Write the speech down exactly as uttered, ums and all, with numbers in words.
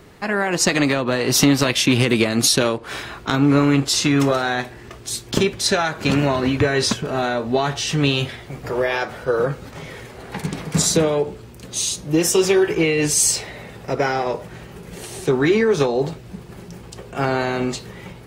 I had her out a second ago, but it seems like she hit again, so I'm going to uh, keep talking while you guys uh, watch me grab her. So, this lizard is about three years old, and